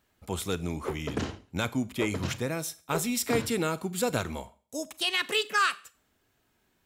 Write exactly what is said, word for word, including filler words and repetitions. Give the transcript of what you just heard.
poslednú chvíľu. Nakúpte ich už teraz a získajte nákup zadarmo. Kúpte napríklad